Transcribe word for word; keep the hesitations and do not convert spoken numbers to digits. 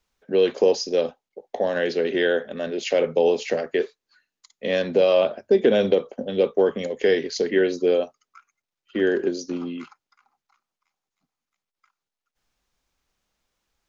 really close to the coronaries right here, and then just try to bolus track it. And uh, I think it ended up ended up working okay. So here's the here is the